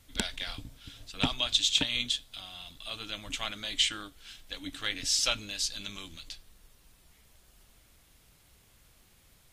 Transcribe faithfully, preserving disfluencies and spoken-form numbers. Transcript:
back out. So not much has changed, um, other than we're trying to make sure that we create a suddenness in the movement.